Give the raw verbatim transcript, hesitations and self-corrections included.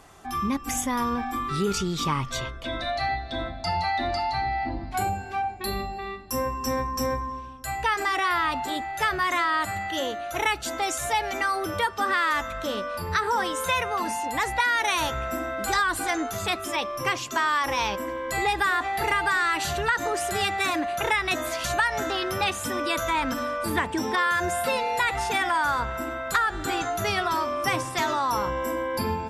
Napsal Jiří Žáček. Kamarádi, kamarádky, račte se mnou do pohádky. Ahoj, servus, nazdárek. Já jsem přece Kašpárek. Levá, pravá, šlapu světem, ranec švandy nesu dětem. Zaťukám si na čelo, aby bylo veselo.